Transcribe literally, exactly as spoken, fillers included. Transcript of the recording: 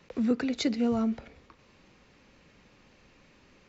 выключи две лампы